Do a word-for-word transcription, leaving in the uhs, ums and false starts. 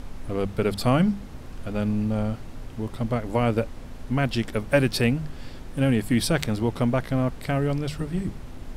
of a bit of time, and then uh, we'll come back via the magic of editing. In only a few seconds we'll come back and I'll carry on this review.